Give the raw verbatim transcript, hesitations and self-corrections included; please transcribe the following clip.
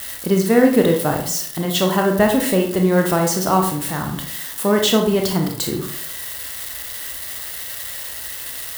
It is very good advice, and it shall have a better fate than your advice is often found, for it shall be attended to.